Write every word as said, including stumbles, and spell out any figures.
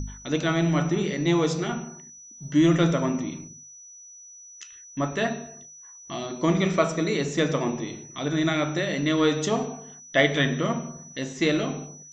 ಅದಕ್ಕೆ ನಾವೇನು ಮಾಡ್ತೀವಿ, ಎನ್ ಎ ಓ ಎಸ್ನ ಬ್ಯೂಟಲ್ ತಗೊತೀವಿ, ಮತ್ತು ಕೋನಿಕಲ್ ಫ್ಲಾಸ್ಕಲ್ಲಿ ಎಸ್ ಸಿ ಎಲ್ ತೊಗೊತೀವಿ. ಅದರಿಂದ ಏನಾಗುತ್ತೆ, N A O H ಟೈಟ್ರೆಂಟು, S C L